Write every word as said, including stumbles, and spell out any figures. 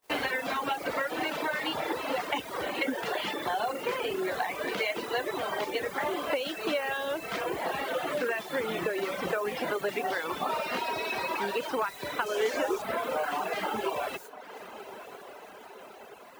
Let her know about the birthday party. Okay, you're back to Dad's living room. We'll get it ready. Thank you. So that's where you go. You have to go into the living room. And you get to watch television.